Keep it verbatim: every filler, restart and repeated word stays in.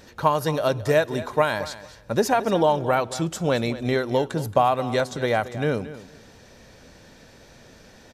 causing a deadly crash. Now, this happened along Route two twenty near Locust Bottom yesterday afternoon.